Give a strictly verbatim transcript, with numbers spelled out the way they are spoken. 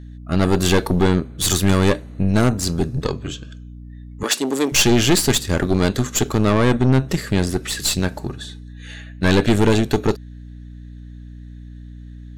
a nawet rzekłbym, zrozumiał je nadzbyt dobrze. Właśnie bowiem przejrzystość tych argumentów przekonała je, by natychmiast zapisać się na kurs. Najlepiej wyraził to